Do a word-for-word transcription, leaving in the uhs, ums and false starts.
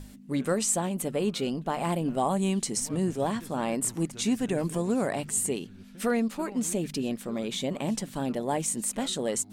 Reverse signs of aging by adding volume to smooth laugh lines with Juvederm Volure X C. For important safety information and to find a licensed specialist,